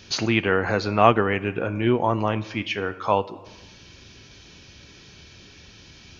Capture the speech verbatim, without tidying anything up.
This leader has inaugurated a new online feature called